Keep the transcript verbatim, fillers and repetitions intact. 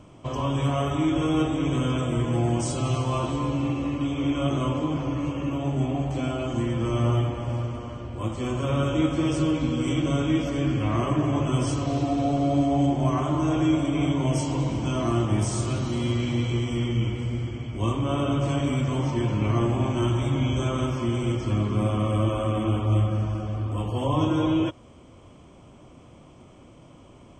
وكذلك زين لفرعون سوء عمله وصد عن السبيل وما كيد فرعون إلا في تباب وقال